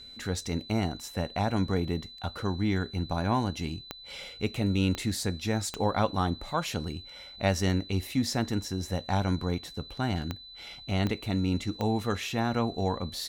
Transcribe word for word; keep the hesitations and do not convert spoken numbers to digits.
interest in ants that adumbrated a career in biology. It can mean to suggest or outline partially, as in a few sentences that adumbrate the plan, and it can mean to overshadow or obscure